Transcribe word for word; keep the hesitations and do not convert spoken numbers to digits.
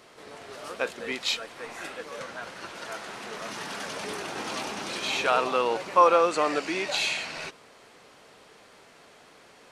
at the beach. Just shot a little photos on the beach.